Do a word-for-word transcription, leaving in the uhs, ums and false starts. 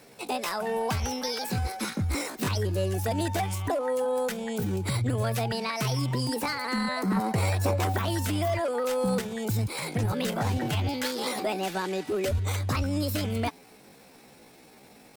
And I want this violence when me touch down. No say me not like pizza. Set the price for your lungs. No me gun them me whenever me pull up on the scene.